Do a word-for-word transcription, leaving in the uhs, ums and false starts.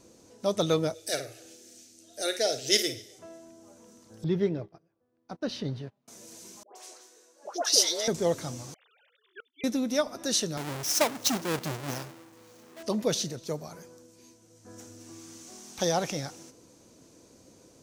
နောက်တစ်လုံးက L L က living living ကပါအသက်ရှင်ခြင်းအသက်ရှင်ခြင်းပြောခါမှာဒီသူတယောက်အသက်ရှင်တာကိုစောင့်ကြည့်တဲ့သူများသုံးဘက်ရှိတယ်ပြောပါတယ်ဖယားသခင်က